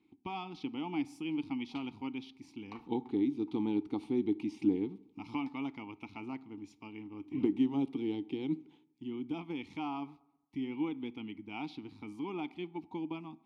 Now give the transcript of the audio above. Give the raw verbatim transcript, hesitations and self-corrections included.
פר שביום ה-עשרים וחמישה לחודש כסלו. אוקיי, זאת אומרת קפה בכסלו. נכון, כל הכבוד, אתה חזק במספרים ואותיות. בגימטריה, כן. יהודה ואחיו תיארו את בית המקדש וחזרו להקריב בו קורבנות.